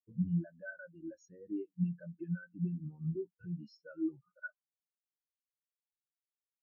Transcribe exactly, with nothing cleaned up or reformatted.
nella gara della serie dei campionati del mondo prevista a Londra.